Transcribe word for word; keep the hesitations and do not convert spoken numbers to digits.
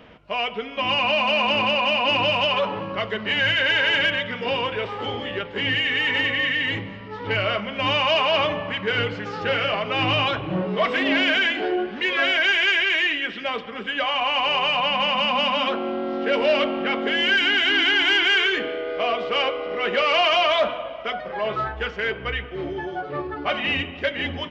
Одна, как берег моря суеты, в темном прибежище она, но же ей милей из нас друзья. Сегодня ты, а завтра я, так бросьте же борьбу, а видите, бегут